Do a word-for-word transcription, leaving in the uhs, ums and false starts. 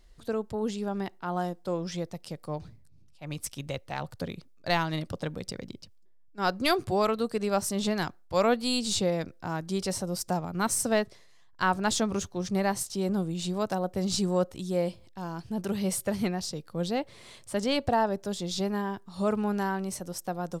ktorú používame, ale to už je taký ako chemický detail, ktorý reálne nepotrebujete vedieť. No a dňom pôrodu, kedy vlastne žena porodí, že dieťa sa dostáva na svet a v našom brúšku už nerastie nový život, ale ten život je na druhej strane našej kože, sa deje práve to, že žena hormonálne sa dostáva do